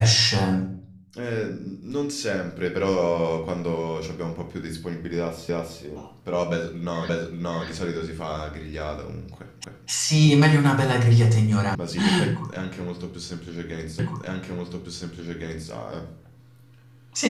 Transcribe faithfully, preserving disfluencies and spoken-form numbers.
Esce. Eh, non sempre, però quando ci abbiamo un po' più di disponibilità, sì, sì. Però vabbè, no, beh, no, di solito si fa grigliata comunque. Sì, meglio una bella grigliata ignorante. Ma sì, perché è anche molto più semplice organizzare, è anche molto più semplice organizzare. Sì,